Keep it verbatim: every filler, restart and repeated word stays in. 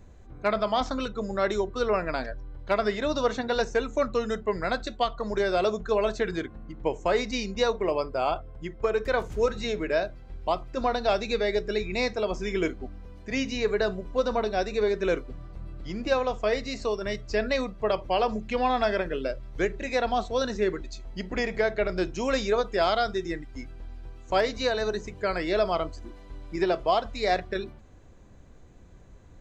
கடந்த மாசங்களுக்கு முன்னாடி ஒப்புதல் வழங்கினாங்க. கடந்த இருபது வருஷங்கள்ல செல்போன் தொழில்நுட்பம் நினைச்சு பார்க்க முடியாத அளவுக்கு வளர்ச்சி அடைஞ்சிருக்கு. இப்போ ஃபைவ் ஜி இந்தியாவுக்குள்ள வந்தா இப்ப இருக்கிற ஃபோர் ஜியை விட பத்து மடங்கு அதிக வேகத்துல இணையதள வசதிகள் இருக்கும். த்ரீ ஜியை விட முப்பது மடங்கு அதிக வேகத்துல இருக்கும். இந்தியாவில் ஃபைவ் ஜி சோதனை சென்னை உட்பட பல முக்கியமான நகரங்கள்ல வெற்றிகரமா சோதனை செய்யப்பட்டுச்சு. இப்படி இருக்க கடந்த ஜூலை இருபத்தி ஆறாம் தேதி அன்னைக்கு ஃபைவ் ஜி அலைவரிசைக்கான ஏலம் ஆரம்பிச்சது. இதுல பாரதி ஏர்டெல்,